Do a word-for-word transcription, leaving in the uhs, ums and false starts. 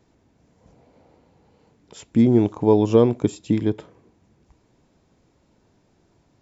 спиннинг волжанка стилет